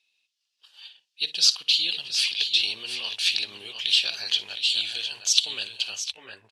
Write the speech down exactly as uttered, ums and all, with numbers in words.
Wir diskutieren viele Themen und viele mögliche alternative Instrumente.